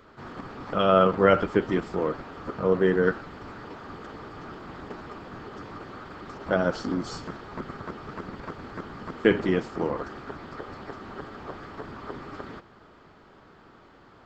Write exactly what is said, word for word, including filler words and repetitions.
Uh, we're at the fiftieth floor. Elevator passes fiftieth floor.